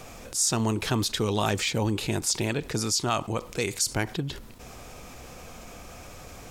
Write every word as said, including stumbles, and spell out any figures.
someone comes to a live show and can't stand it because it's not what they expected?